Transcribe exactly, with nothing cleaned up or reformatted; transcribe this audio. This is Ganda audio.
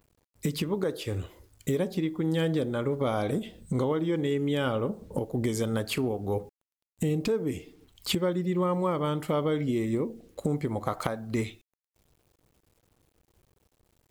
Ekibuga kino era kiri ku nnyanja Nalubaale nga waliyo n'emyalo okugeza Nakiwogo. Entebbe kibalirirwamu abantu abali eyo kumpi mu kakadde.